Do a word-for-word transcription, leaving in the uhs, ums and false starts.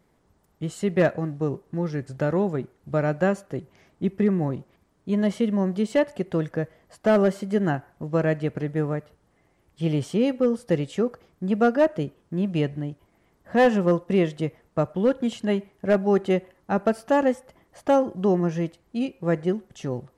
Из себя он был мужик здоровый, бородастый и прямой, и на седьмом десятке только стала седина в бороде пробивать. Елисей был старичок не богатый, не бедный. Хаживал прежде по плотничной работе, а под старость стал дома жить и водил пчел.